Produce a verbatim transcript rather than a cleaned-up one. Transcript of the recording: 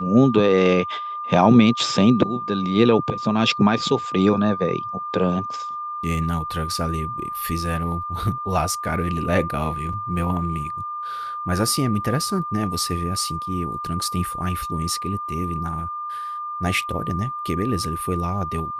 mundo, é realmente, sem dúvida, ali ele é o personagem que mais sofreu, né, velho? O Trunks. E não, o Trunks ali fizeram, lascaram ele legal, viu, meu amigo. Mas assim, é muito interessante, né? Você vê assim que o Trunks tem a influência que ele teve na, na história, né? Porque beleza, ele foi lá, deu,